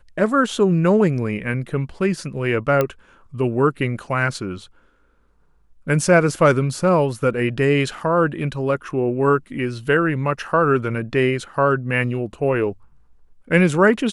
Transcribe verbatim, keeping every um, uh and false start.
ever so knowingly and complacently about the working classes, and satisfy themselves that a day's hard intellectual work is very much harder than a day's hard manual toil, and is righteous